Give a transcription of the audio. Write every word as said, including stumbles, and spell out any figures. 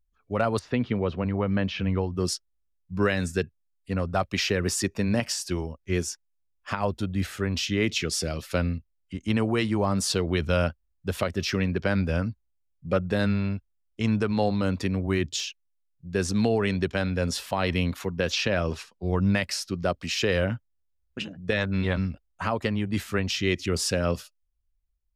what I was thinking was when you were mentioning all those brands that, you know, DapiShare is sitting next to, is how to differentiate yourself. And in a way you answer with uh, the fact that you're independent, but then in the moment in which there's more independence fighting for that shelf or next to DapiShare, then yeah. how can you differentiate yourself